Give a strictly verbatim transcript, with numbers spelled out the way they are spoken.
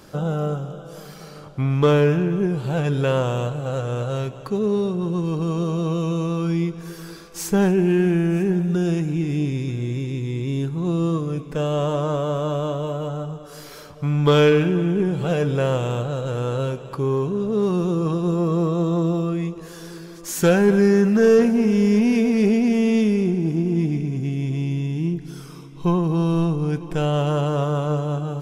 मरहला कोई सर नहीं होता, मरहला कोई सर नहीं होता।